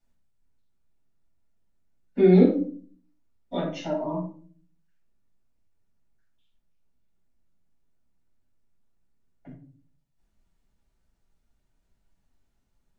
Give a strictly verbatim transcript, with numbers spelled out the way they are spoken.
हम्म। अच्छा।